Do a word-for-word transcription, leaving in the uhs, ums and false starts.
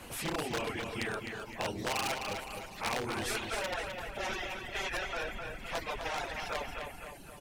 fuel loading here, a lot of hours.